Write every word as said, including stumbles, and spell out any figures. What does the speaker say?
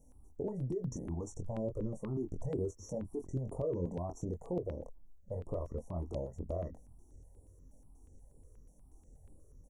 What he did do was to buy up enough early potatoes to send fifteen carload lots into Cobalt at a profit of five dollars a bag.